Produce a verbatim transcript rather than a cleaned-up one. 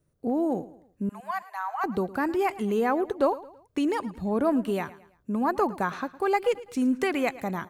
ᱳ, ᱱᱚᱣᱟ ᱱᱟᱣᱟ ᱫᱳᱠᱟᱱ ᱨᱮᱭᱟᱜ ᱞᱮᱼᱟᱣᱩᱴ ᱫᱚ ᱛᱤᱱᱟᱹᱜ ᱵᱷᱚᱨᱚᱢ ᱜᱮᱭᱟ ᱾ ᱱᱚᱣᱟ ᱫᱚ ᱜᱟᱦᱟᱠ ᱠᱚ ᱞᱟᱹᱜᱤᱫ ᱪᱤᱱᱛᱟᱹ ᱨᱮᱭᱟᱜ ᱠᱟᱱᱟ ᱾